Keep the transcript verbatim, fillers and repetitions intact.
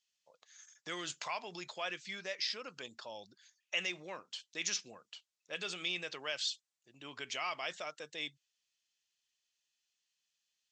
There was probably quite a few that should have been called, and they weren't. They just weren't. That doesn't mean that the refs didn't do a good job. I thought that they